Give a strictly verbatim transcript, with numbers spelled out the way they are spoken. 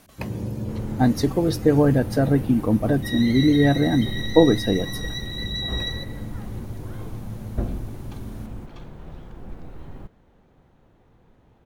Antzeko beste egoera txarrekin konparatzen ibili beharrean, hobe saiatzea.